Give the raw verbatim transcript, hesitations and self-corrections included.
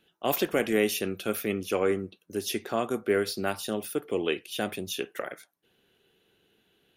After graduation, Tuffin joined the Chicago Bears National Football League championship drive.